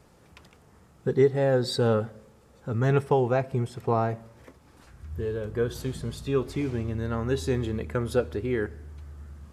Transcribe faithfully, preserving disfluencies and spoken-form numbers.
But it has uh, a manifold vacuum supply that uh, goes through some steel tubing, and then on this engine it comes up to here.